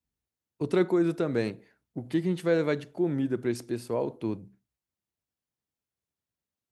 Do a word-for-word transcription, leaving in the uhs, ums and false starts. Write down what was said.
Outra coisa também, o que que a gente vai levar de comida para esse pessoal todo?